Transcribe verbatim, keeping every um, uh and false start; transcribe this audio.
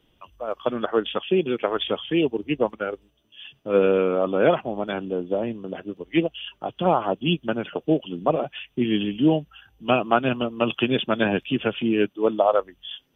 قانون الاحوال الشخصيه، بجات الاحوال الشخصيه وبورقيبه من آه الله يرحمه معناها الزعيم الحبيب بورقيبه اعطاها عديد من الحقوق للمراه اللي اليوم ما معناها ما لقيناش معناها كيفها في الدول العربيه.